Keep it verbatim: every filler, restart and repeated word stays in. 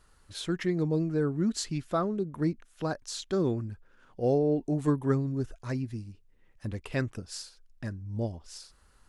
Searching among their roots, he found a great flat stone, all overgrown with ivy and acanthus and moss.